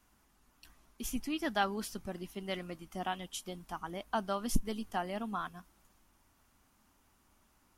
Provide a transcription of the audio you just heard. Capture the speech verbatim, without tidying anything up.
Istituito da Augusto per difendere il Mediterraneo occidentale ad ovest dell'Italia romana.